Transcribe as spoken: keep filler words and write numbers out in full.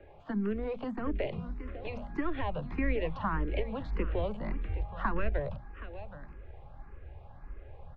The moonroof is open. You still have a period of time in which to close it. However,